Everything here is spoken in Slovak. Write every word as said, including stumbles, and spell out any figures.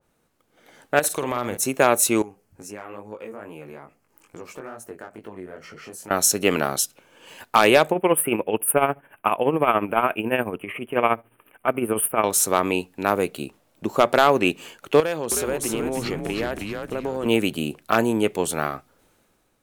Najskôr máme citáciu z Jánovho evanjelia, zo štrnástej kapitoly verše šestnásť sedemnásť. A ja poprosím Otca a on vám dá iného tešiteľa, aby zostal s vami na veky. Ducha pravdy, ktorého svet nemôže prijať, lebo ho nevidí, ani nepozná.